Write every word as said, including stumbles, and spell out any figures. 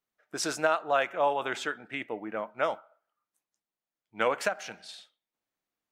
This is not like, oh, well, there's certain people we don't know. No exceptions.